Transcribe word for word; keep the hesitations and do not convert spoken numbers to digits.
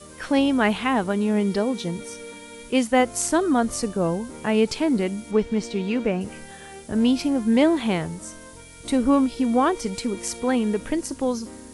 claim I have on your indulgence is that some months ago I attended, with Mister Ewbank, a meeting of mill hands, to whom he wanted to explain the principles